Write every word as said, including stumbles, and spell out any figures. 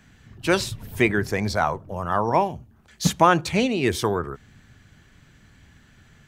just figure things out on our own. Spontaneous ordering.